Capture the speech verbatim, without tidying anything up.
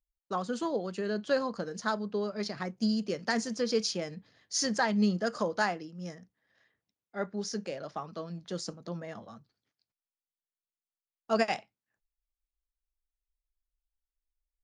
老实说，我觉得最后可能差不多，而且还低一点，但是这些钱是在你的口袋里面，而不是给了房东你就什么都没有了。OK。